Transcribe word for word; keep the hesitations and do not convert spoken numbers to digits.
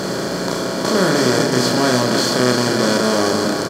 It's my understanding that uh,